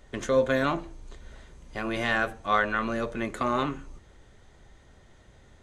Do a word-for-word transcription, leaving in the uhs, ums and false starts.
control panel, and we have our normally open and calm.